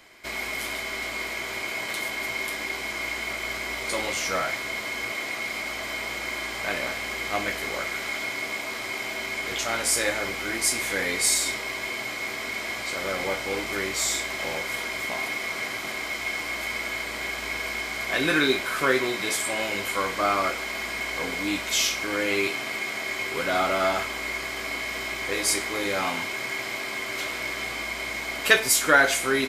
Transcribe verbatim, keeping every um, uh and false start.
It's almost dry. Anyway, I'll make it work. They're trying to say I have a greasy face, so I gotta wipe all the grease off the phone. I literally cradled this phone for about a week straight without uh basically um kept it scratch free.